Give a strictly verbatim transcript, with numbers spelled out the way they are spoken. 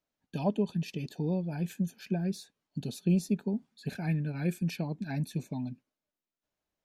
Dadurch entsteht hoher Reifenverschleiß und das Risiko, sich einen Reifenschaden einzufangen.